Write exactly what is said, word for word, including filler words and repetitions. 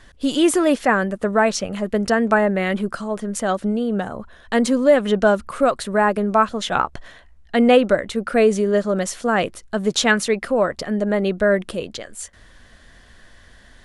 He easily found that the writing had been done by a man who called himself Nemo, and who lived above Crook's rag and bottle shop, a neighbour to crazy little Miss Flight of the Chancery Court and the many bird cages.